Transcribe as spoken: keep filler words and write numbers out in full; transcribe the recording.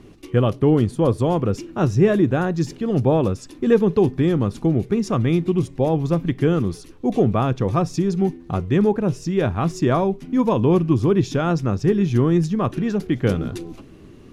Relatou em suas obras as realidades quilombolas e levantou temas como o pensamento dos povos africanos, o combate ao racismo, a democracia racial e o valor dos orixás nas religiões de matriz africana.